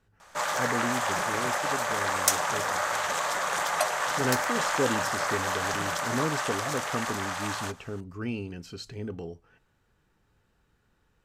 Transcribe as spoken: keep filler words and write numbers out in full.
I believe the voice of the brand is purpose. When I first studied sustainability, I noticed a lot of companies using the term green and sustainable